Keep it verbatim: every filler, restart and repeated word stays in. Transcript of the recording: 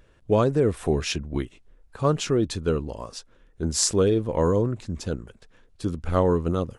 Why therefore should we, contrary to their laws, enslave our own contentment to the power of another?